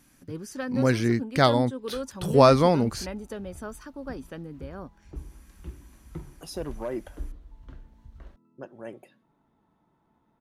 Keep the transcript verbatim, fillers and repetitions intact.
Moi, j'ai quarante-trois ans, donc... I said ripe. Not rank.